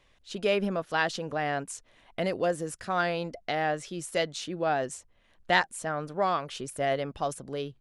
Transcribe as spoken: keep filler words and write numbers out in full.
She gave him a flashing glance, and it was as kind as he said she was. "That sounds wrong," she said impulsively.